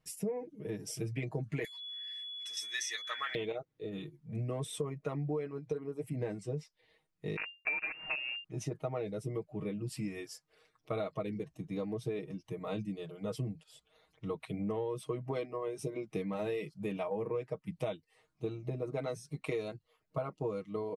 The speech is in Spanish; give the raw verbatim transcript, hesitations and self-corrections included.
Esto es, es bien complejo. Entonces, de cierta manera, eh, no soy tan bueno en términos de finanzas. eh, de cierta manera se me ocurre lucidez para, para invertir, digamos, eh, el tema del dinero en asuntos. Lo que no soy bueno es en el tema de, del ahorro de capital, del- de las ganancias que quedan para poderlo